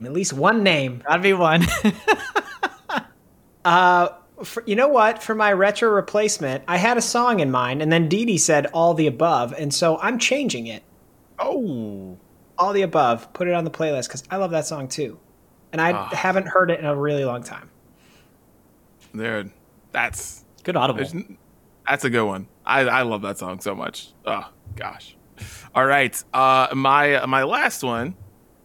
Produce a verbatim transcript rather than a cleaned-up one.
At least one name. Gotta be one. uh, for, you know what? For my retro replacement, I had a song in mind, and then Dee Dee said all the above, and so I'm changing it. Oh. All the above. Put it on the playlist, because I love that song, too. And I oh. haven't heard it in a really long time. There. That's... Good audible. That's a good one. I, I love that song so much. Oh, gosh. All right. Uh, my my last one